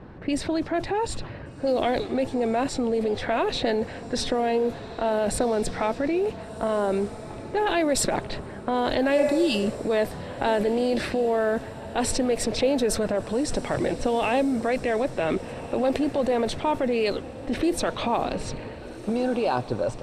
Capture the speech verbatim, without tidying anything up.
peacefully protest, who aren't making a mess and leaving trash and destroying uh, someone's property, um, that I respect. Uh, and I agree with uh, the need for us to make some changes with our police department. So I'm right there with them. But when people damage property, it defeats our cause. Community activist